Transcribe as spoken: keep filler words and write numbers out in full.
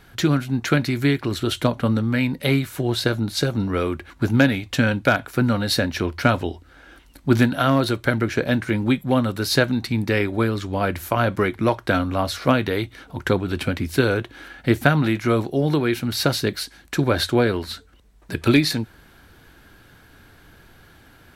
two hundred twenty vehicles were stopped on the main A four seventy-seven road, with many turned back for non-essential travel. Within hours of Pembrokeshire entering week one of the seventeen-day Wales-wide firebreak lockdown last Friday, October the twenty-third, a family drove all the way from Sussex to West Wales. The police and